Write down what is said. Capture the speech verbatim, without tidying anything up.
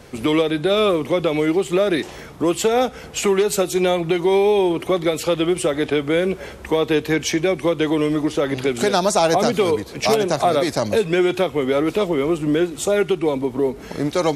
დოლარი და თქვა დამოიღოს ლარი, როცა სრულიად საწინააღმდეგო თქვა განცხადებებს აკეთებენ, თქვა ეთერში და თქვა ეკონომიკურ საკითხებზე. თქვენ ამას არ ეთანხმებით, არ ეთანხმებით ამას. ეს მე ვეთანხმები, არ ვეთანხმები, ამას მე საერთოდ ვამბობ, რომ იმიტომ რომ